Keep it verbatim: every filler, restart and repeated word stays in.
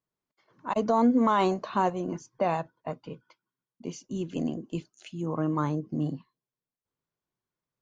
I don't mind having a stab at it this evening if you remind me.